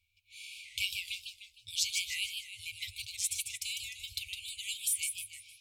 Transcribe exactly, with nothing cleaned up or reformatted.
En général, les marques constructeurs portent le nom de leur usine.